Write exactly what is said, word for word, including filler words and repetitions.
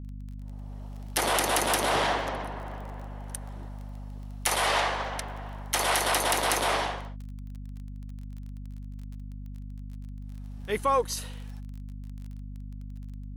Hey folks,